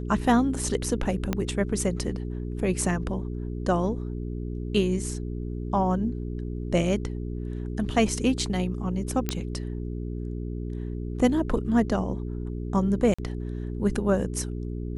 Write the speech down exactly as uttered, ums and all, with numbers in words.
I found the slips of paper which represented, for example, doll, is, on, bed, and placed each name on its object. Then I put my doll on the bed with the words